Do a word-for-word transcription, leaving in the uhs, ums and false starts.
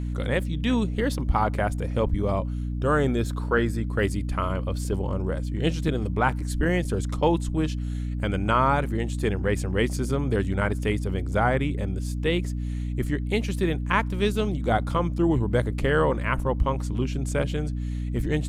And if you do, here's some podcasts to help you out during this crazy, crazy time of civil unrest. If you're interested in the Black experience, there's Code Switch and The Nod. If you're interested in race and racism, there's United States of Anxiety and The Stakes. If you're interested in activism, you got Come Through with Rebecca Carroll and Afro Punk Solution Sessions. If you're interested